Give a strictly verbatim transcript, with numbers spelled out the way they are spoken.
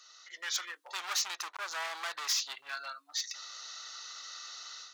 Il ne se souvient pas. Et moi, ce n'était pas un main d'essier. Non, moi, c'était...